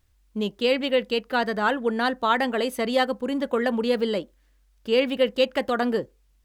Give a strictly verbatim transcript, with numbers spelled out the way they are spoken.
நீ கேள்விகள் கேட்காததால் உன்னால் பாடங்களை சரியாக புரிந்து கொள்ள முடியவில்லை. கேள்விகள் கேட்கத் தொடங்கு.